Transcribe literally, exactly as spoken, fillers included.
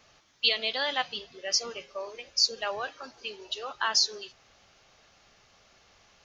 Pionero de la pintura sobre cobre, su labor contribuyó a su difusión.